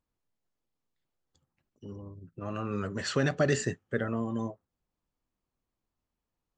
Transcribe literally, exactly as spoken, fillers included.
Mm, No, no, no, me suena, parece, pero no, no.